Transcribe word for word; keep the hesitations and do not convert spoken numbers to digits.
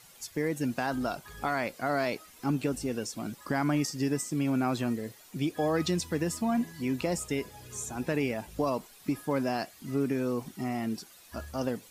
Spirits and bad luck. Alright, alright. I'm guilty of this one. Grandma used to do this to me when I was younger. The origins for this one, you guessed it, Santeria. Well, before that, voodoo and uh, other